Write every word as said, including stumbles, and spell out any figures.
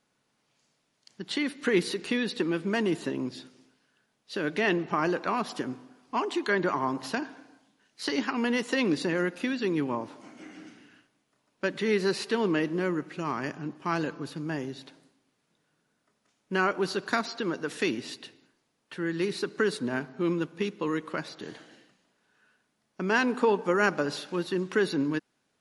The chief priests accused him of many things. So again Pilate asked him, "Aren't you going to answer? See how many things they are accusing you of." But Jesus still made no reply, and Pilate was amazed. Now it was the custom at the feast to release a prisoner whom the people requested. A man called Barabbas was in prison with